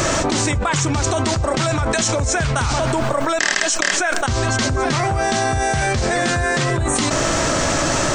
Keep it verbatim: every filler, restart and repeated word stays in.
Se baixo, mas todo o problema Deus conserta. Todo o problema Deus conserta. Deus conserta.